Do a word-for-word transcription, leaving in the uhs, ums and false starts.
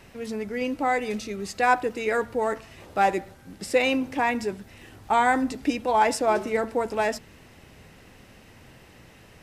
She was in the Green Party, and she was stopped at the airport by the same kinds of armed people I saw at the airport the last